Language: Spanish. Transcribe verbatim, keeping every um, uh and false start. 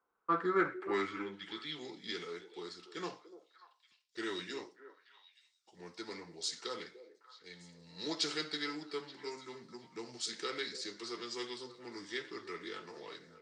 ¿A qué ver? Puede ser un indicativo y a la vez puede ser que no. Creo yo. Como el tema de los musicales. Hay mucha gente que le gustan los, los, los, los musicales y siempre se ha pensado que son como los gays, pero en realidad no. Hay